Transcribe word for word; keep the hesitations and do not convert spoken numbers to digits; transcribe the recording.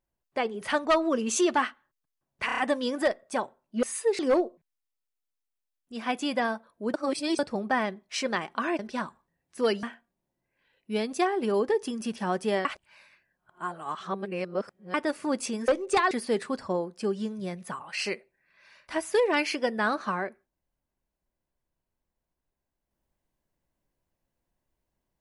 带你参观物理系吧，它的名字叫四十流。你还记得吴和学校同伴是买二元票坐一袁家流的经济条件，阿老他的父亲人家十岁出头就英年早逝。他虽然是个男孩，